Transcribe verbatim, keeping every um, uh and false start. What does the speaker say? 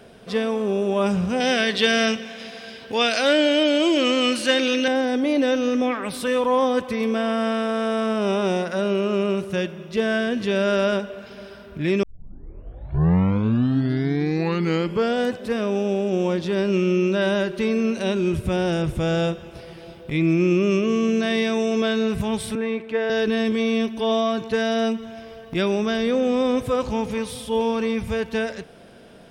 وهاجا وأنزلنا من المعصرات ماء ثجاجا ونباتا وجنات ألفافا إن يوم الفصل كان ميقاتا يوم ينفخ في الصور فتأتي